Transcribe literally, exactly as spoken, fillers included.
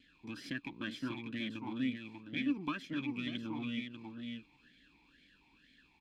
the second best running game in the league, maybe the best running game in the league.